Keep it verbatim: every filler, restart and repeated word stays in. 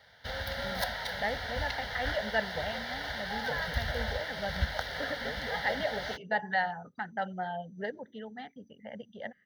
Đấy, đấy là cái khái niệm gần của em nhá, là đi bộ hai cây rưỡi là gần. Khái niệm của chị gần là khoảng tầm, ờ, dưới một ki lô mét thì chị sẽ định nghĩa